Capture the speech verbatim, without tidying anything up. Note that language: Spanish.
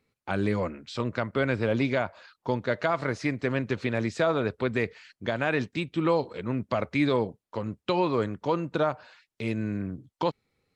al León. Son campeones de la Liga CONCACAF recientemente finalizada después de ganar el título en un partido con todo en contra en Costa